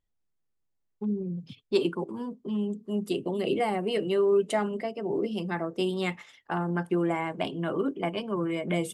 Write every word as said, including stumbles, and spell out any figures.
Ừ, chị cũng ừ, ừ, chị cũng nghĩ là ví dụ như trong cái cái buổi hẹn hò đầu tiên nha, ờ, mặc dù là bạn nữ là cái người đề